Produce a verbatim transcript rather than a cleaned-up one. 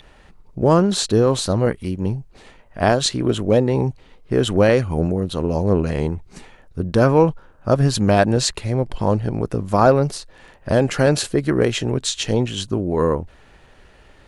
One still summer evening, as he was wending his way homewards along a lane, the devil of his madness came upon him with a violence and transfiguration which changes the world.